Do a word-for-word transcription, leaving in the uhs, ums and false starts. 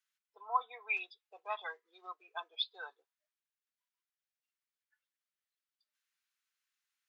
The more you read, the better you will be understood.